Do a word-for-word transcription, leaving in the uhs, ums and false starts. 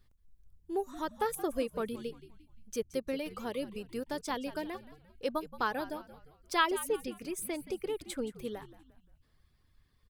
ମୁଁ ହତାଶ ହୋଇପଡ଼ିଲି, ଯେତେବେଳେ ଘରେ ବିଦ୍ୟୁତ ଚାଲିଗଲା ଏବଂ ପାରଦ ଚାଳିଶି ଡିଗ୍ରୀ ସେଣ୍ଟିଗ୍ରେଡ୍ ଛୁଇଁଥିଲା।